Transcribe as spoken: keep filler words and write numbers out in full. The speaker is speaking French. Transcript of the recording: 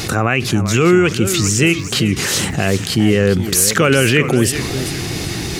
Travail qui est dur, qui est physique, qui, euh, qui est euh, psychologique aussi.